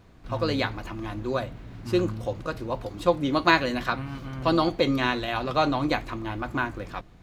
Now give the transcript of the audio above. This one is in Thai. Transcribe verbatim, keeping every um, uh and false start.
เขาก็เลยอยากมาทำงานด้วยซึ่งผมก็ถือว่าผมโชคดีมากๆเลยนะครับเพราะน้องเป็นงานแล้วแล้วก็น้องอยากทำงานมากๆเลยครับ